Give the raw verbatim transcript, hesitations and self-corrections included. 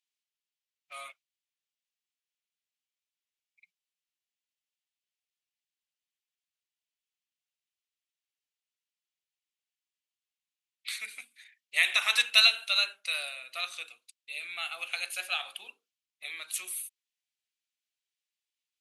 آه. يعني انت حاطط تلات تلات آه، تلات خطط، يا اما اول حاجه تسافر على طول، يا اما تشوف.